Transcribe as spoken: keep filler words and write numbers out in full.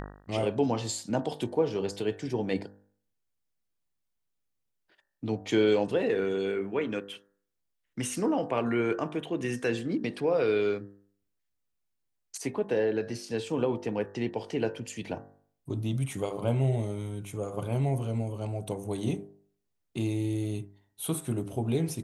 J'aurais Ouais. beau manger s n'importe quoi, je resterai toujours maigre. Donc heu, en vrai, heu, why not? Mais sinon là, on parle, heu, un peu trop des États-Unis, mais toi, heu, c'est quoi ta la destination là où tu aimerais te téléporter là, tout de suite là? Au début, tu vas vraiment, euh, tu vas vraiment, vraiment, vraiment t'envoyer. Et sauf que le problème, c'est